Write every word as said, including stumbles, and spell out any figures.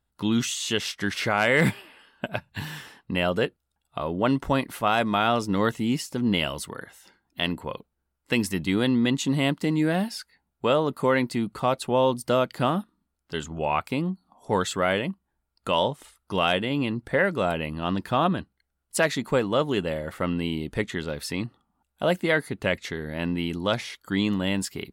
Gloucestershire. Nailed it. Uh, one point five miles northeast of Nailsworth. End quote. Things to do in Minchinhampton, you ask? Well, according to Cotswolds dot com, there's walking, horse riding, golf, gliding, and paragliding on the common. It's actually quite lovely there from the pictures I've seen. I like the architecture and the lush green landscape.